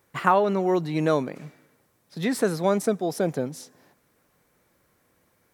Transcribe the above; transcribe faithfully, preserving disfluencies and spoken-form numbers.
How in the world do you know me? So Jesus says this one simple sentence.